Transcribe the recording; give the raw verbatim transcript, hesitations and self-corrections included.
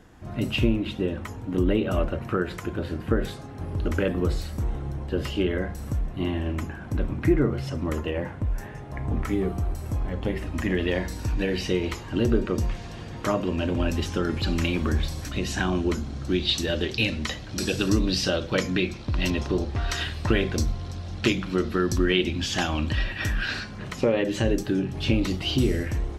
I changed the, the layout at first, because at first the bed was just here and the computer was somewhere there. The computer, I placed the computer there. There's a, a little bit of a problem. I don't want to disturb some neighbors. My sound would reach the other end because the room is uh, quite big and it will create a big reverberating sound. So I decided to change it here